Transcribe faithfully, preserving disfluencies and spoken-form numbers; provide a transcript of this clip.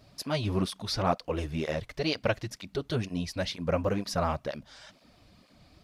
Mají v Rusku salát Olivier, který je prakticky totožný s naším bramborovým salátem.